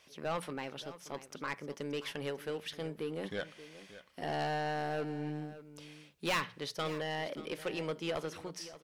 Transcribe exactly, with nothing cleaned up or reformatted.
Weet je wel, voor mij was dat altijd te maken met een mix van heel veel verschillende dingen. Ja, ja. Um, ja dus dan uh, voor iemand die altijd goed